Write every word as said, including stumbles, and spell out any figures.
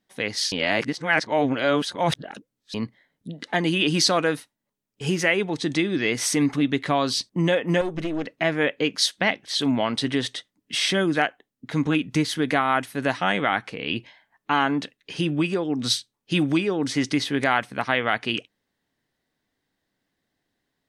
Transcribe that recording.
office. Yeah, this ask, oh no, Scott. And he, he sort of, he's able to do this simply because no, nobody would ever expect someone to just show that complete disregard for the hierarchy, and he wields, he wields his disregard for the hierarchy